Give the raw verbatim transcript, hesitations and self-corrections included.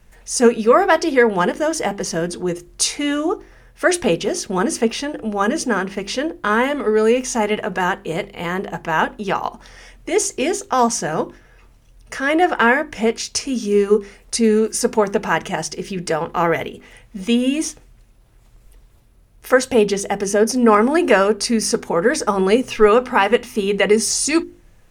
So you're about to hear one of those episodes with two first pages. One is fiction, one is nonfiction. I'm really excited about it and about y'all. This is also kind of our pitch to you to support the podcast if you don't already. These First Pages episodes normally go to supporters only through a private feed that is super